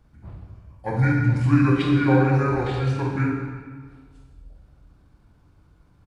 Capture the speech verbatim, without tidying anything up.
अभी दूसरी लक्षण आ रही है रोशनी स्तर पे।